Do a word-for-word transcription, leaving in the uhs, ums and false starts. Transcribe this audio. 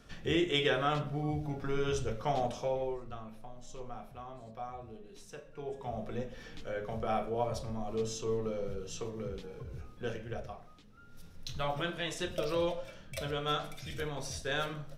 Et également beaucoup plus de contrôle, dans le fond, sur ma flamme. On parle de sept tours complets euh, qu'on peut avoir à ce moment-là sur le, sur le, le, le régulateur. Donc, même principe toujours, simplement flipper mon système,